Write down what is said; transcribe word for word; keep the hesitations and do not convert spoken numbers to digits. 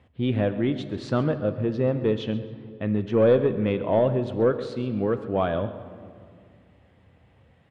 He had reached the summit of his ambition, and the joy of it made all his work seem worthwhile.